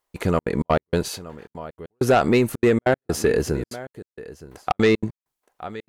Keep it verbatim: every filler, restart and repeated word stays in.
economic migrants. Economic migrants. What does that mean for the American citizens? The American citizens. I mean, I mean,